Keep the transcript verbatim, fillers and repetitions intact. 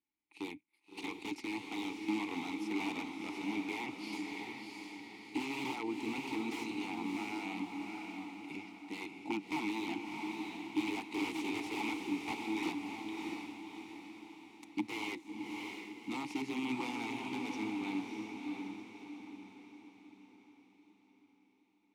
que creo que el cine español como romance la verdad lo hace muy bien. Y la última que vi se llama este, Culpa Mía, y la que le sigue se llama Culpa Tuya. De, no, sí, son muy buenas, son muy buenas.